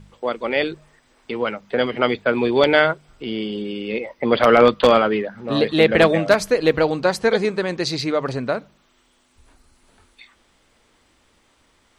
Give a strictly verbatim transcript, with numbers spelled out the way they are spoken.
jugar con él. Y bueno, tenemos una amistad muy buena y hemos hablado toda la vida, ¿no? ¿Le, ¿le preguntaste le preguntaste recientemente si se iba a presentar?